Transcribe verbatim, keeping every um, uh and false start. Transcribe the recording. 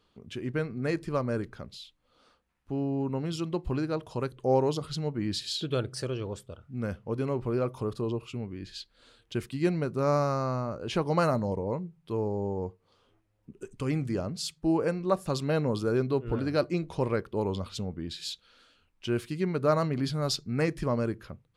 Και είπε Native Americans, που νομίζω είναι το political correct όρος να χρησιμοποιήσεις. Του το ξέρω και εγώ τώρα. Ναι, ότι είναι το political correct όρος να χρησιμοποιήσεις. Και ευκήγεν μετά, έχει ακόμα έναν όρο, το, το Indians, που είναι λαθασμένος, δηλαδή είναι το ναι. political incorrect όρος να χρησιμοποιήσεις. Και ευκήγεν μετά να μιλήσει ένας Native American.